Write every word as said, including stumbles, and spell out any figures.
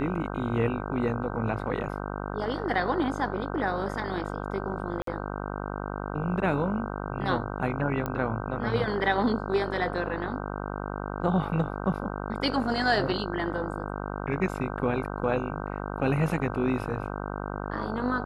y él huyendo con las joyas. ¿Y había un dragón en esa película o esa no es? Estoy confundida. ¿Un dragón? No. no. Ahí no había un dragón. No, no, no había no. un dragón cuidando la torre, ¿no? No, no. Me estoy confundiendo de película entonces. Creo que sí. ¿Cuál, cuál, cuál es esa que tú dices? Ay, no me